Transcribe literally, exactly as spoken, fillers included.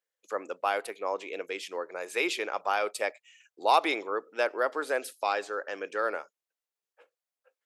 from the Biotechnology Innovation Organization, a biotech lobbying group that represents Pfizer and Moderna.